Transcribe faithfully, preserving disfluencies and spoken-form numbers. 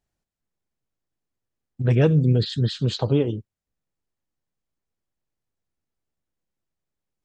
بجد مش مش مش طبيعي.